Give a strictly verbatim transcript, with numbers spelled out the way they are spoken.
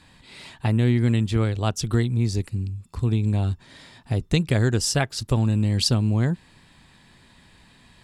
I know you're going to enjoy lots of great music, including, uh, I think I heard a saxophone in there somewhere.